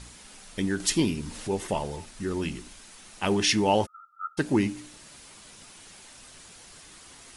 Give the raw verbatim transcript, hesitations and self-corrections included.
and your team will follow your lead. I wish you all a fantastic week.